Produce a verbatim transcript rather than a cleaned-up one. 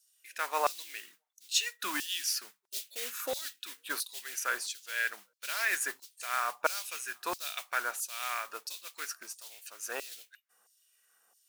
que estava lá no meio. Dito isso, o conforto que os comensais tiveram para executar, para fazer toda a palhaçada, toda a coisa que eles estavam fazendo,